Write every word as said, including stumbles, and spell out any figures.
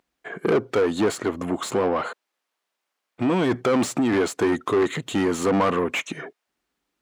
Это если в двух словах. Ну и там с невестой кое-какие заморочки.